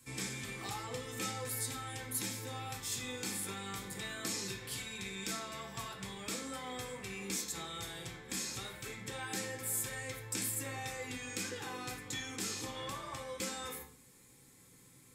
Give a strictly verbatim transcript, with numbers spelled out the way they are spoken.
All of those times you thought you found him, the key to your heart, more alone each time. I think that it's safe to say you'd have to hold